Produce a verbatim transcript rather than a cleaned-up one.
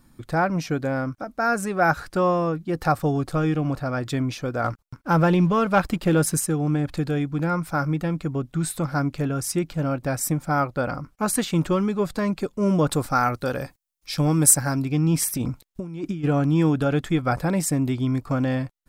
تر می شدم و بعضی وقتا یه تفاوتایی رو متوجه می شدم. اولین بار وقتی کلاس سوم ابتدایی بودم فهمیدم که با دوست و همکلاسی کنار دستیم فرق دارم. راستش اینطور می گفتن که اون با تو فرق داره. شما مثل همدیگه نیستین. اون یه ایرانی و داره توی وطنش زندگی میکنه